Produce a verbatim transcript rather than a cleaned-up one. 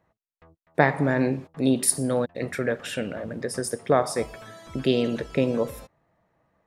Pac-Man needs no introduction. I mean, this is the classic game, the king of